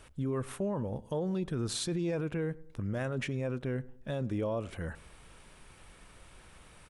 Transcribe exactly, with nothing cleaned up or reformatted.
You are formal only to the city editor, the managing editor, and the auditor.